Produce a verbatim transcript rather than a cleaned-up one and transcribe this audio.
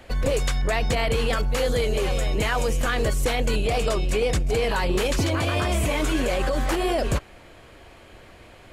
Pick, Rack Daddy, I'm feeling it. Now it's time to San Diego dip. Did I mention it? San Diego dip.